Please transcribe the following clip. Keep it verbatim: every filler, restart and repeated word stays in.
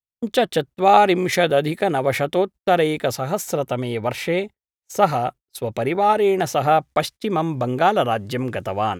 पञ्चचत्वारिंशदधिकनवशतोत्तरैकसहस्रतमे वर्षे सः स्वपरिवारेण सह पश्चिमं बङ्गालराज्यं गतवान्।